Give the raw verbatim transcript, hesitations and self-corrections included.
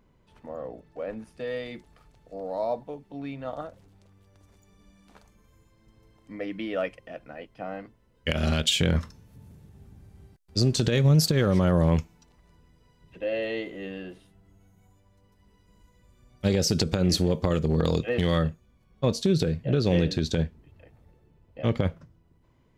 Tomorrow, Wednesday, probably not. Maybe like at nighttime. Gotcha. Isn't today Wednesday, or am I wrong? Today is... I guess it depends Tuesday. What part of the world you are. Oh, it's Tuesday. Yeah, it is only Tuesday. Tuesday. Yeah. Okay.